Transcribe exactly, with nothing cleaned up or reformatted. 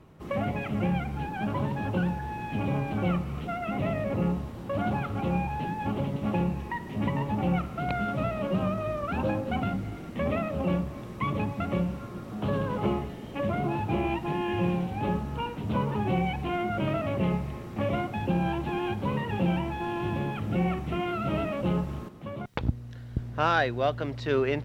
Hi, welcome to